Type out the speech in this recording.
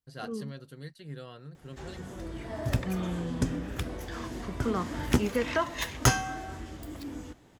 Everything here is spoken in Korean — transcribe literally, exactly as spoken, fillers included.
사실 음, 아침에도 좀 일찍 일어나는 그런 편인 것 같아요. 음, 그렇구나. 이게 딱